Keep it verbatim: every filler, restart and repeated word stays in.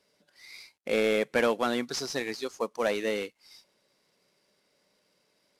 Eh, pero cuando yo empecé a hacer ejercicio fue por ahí de